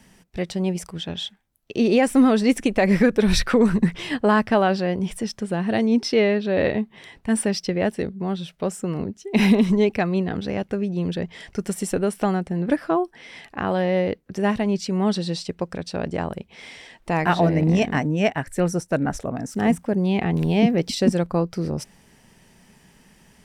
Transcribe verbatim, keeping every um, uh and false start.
Prečo nevyskúšaš? Ja som ho vždycky tak ako trošku lákala, že nechceš to zahraničie, že tam sa ešte viacej môžeš posunúť niekam inám, že ja to vidím, že tuto si sa dostal na ten vrchol, ale v zahraničí môžeš ešte pokračovať ďalej. Takže, a on nie a nie a chcel zostať na Slovensku. Najskôr nie a nie, veď šesť rokov tu zostal.